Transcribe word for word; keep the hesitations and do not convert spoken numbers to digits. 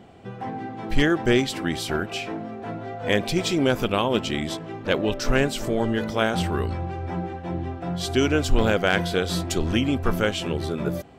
peer-based research, and teaching methodologies that will transform your classroom. Students will have access to leading professionals in the